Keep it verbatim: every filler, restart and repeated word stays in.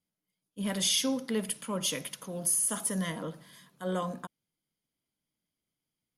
He had a short-lived project called Satanel along